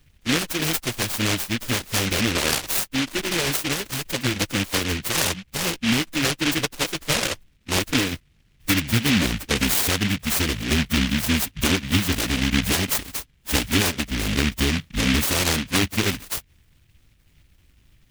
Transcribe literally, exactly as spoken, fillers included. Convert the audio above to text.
Mental health professionals you can't find anywhere else, including those who aren't actively looking for a new job, but might be open to the perfect hire, like me. In a given month, over seventy percent of LinkedIn users don't use it on a new job search. So if you're not looking on LinkedIn, then miss out on great candidates.